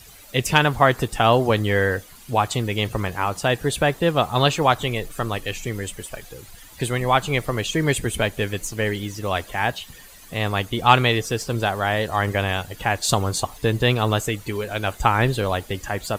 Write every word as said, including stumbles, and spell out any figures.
it's kind of hard to tell when you're watching the game from an outside perspective, uh, unless you're watching it from like a streamer's perspective. Because when you're watching it from a streamer's perspective, it's very easy to like catch, and like the automated systems at Riot aren't gonna catch someone soft inting unless they do it enough times or like they type something